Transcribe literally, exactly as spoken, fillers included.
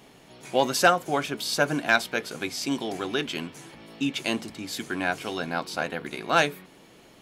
While the South worships seven aspects of a single religion, each entity supernatural and outside everyday life,